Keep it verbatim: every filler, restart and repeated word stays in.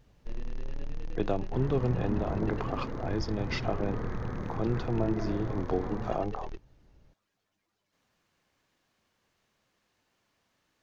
Mit am unteren Ende angebrachten eisernen Stacheln konnte man sie im Boden verankern.